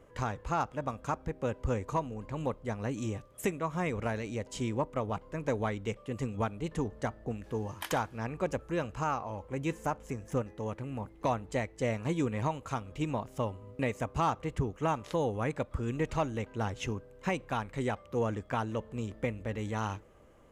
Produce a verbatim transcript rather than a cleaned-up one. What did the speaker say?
ถ่ายภาพและบังคับให้เปิดเผยข้อมูลทั้งหมดอย่างละเอียดซึ่งต้องให้รายละเอียดชีวประวัติตั้งแต่วัยเด็กจนถึงวันที่ถูกจับกุมตัวจากนั้นก็จะเปลื้องผ้าออกและยึดทรัพย์สินส่วนตัวทั้งหมดก่อนแจกแจงให้อยู่ในห้องขังที่เหมาะสมในสภาพที่ถูกล่ามโซ่ไว้กับพื้นด้วยท่อนเหล็กหลายชุดให้การขยับตัวหรือการหลบหนีเป็นไปได้ยาก